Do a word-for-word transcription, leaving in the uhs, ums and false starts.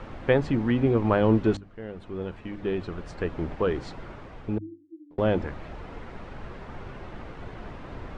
Fancy reading of my own disappearance within a few days of its taking place in the Atlantic.